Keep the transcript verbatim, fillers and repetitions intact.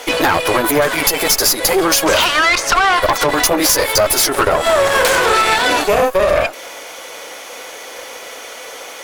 Now, to win V I P tickets to see Taylor Swift. Taylor Swift! October twenty-sixth at the Superdome. Yeah.